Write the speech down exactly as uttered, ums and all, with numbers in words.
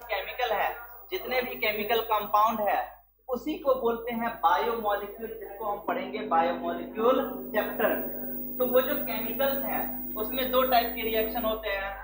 Chemical है, जितने भी केमिकल कंपाउंड है उसी को बोलते हैं बायोमोलिक्यूल, जिसको हम पढ़ेंगे बायोमोलिक्यूल चैप्टर। तो वो जो केमिकल्स हैं उसमें दो टाइप के रिएक्शन होते हैं।